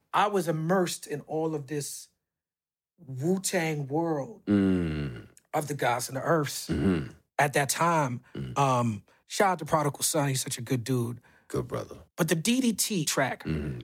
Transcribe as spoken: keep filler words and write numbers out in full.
I was immersed in all of this Wu-Tang world mm. of the Gods and the Earths. Mm-hmm. At that time, mm. um, shout out to Prodigal Son. He's such a good dude. Good brother. But the D D T track, mm.